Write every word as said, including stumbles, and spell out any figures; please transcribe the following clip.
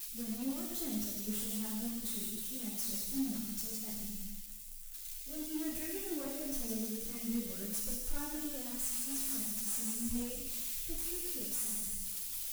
When you are gentle, you shall have them too, she answered, and not till then. When he had driven away the tailor with angry words, but privately asked his friend to see him paid, Petruchio said,